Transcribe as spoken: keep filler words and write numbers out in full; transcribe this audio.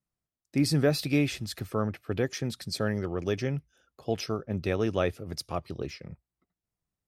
These investigations confirmed predictions concerning the religion, culture, and daily life of its population.